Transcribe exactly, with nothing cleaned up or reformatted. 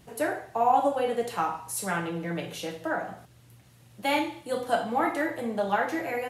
dirt all the way to the top surrounding your makeshift burrow. Then you'll put more dirt in the larger area